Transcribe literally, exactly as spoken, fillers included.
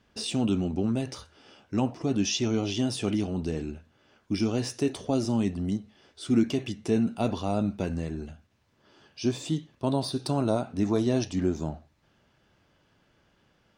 de mon bon maître l'emploi de chirurgien sur l'Hirondelle, où je restai trois ans et demi sous le capitaine Abraham Panel. Je fis pendant ce temps-là des voyages du Levant.